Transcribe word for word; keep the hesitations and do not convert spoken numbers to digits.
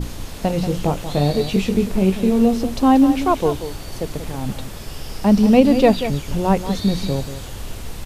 "Then it is but fair that you should be paid for your loss of time and trouble," said the Count, and he made a gesture of polite dismissal.